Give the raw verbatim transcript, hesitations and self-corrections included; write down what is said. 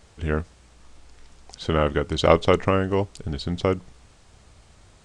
here. So now I've got this outside triangle and this inside.